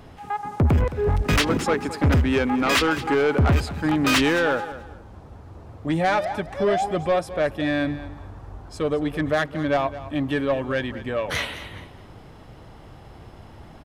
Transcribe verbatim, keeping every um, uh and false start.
It looks like it's going to be another good ice cream year. We have to push the bus back in so that we can vacuum it out and get it all ready to go.